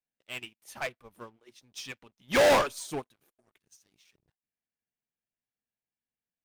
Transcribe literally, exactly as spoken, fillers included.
any type of relationship with your sort of organization.